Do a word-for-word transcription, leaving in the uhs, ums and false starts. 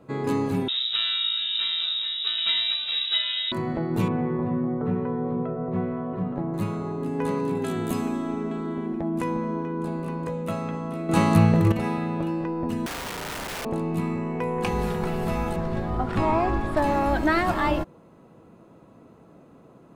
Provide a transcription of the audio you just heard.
Okay, so now I